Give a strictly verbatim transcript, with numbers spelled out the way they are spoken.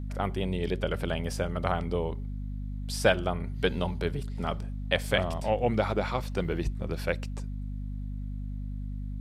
antingen nyligt eller för länge sedan, men det har ändå sällan be- någon bevittnad effekt. Ja, och om det hade haft en bevittnad effekt